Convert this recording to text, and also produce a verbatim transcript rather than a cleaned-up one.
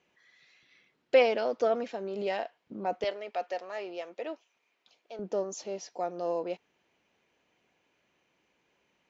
pero toda mi familia materna y paterna vivía en Perú. Entonces, cuando viajé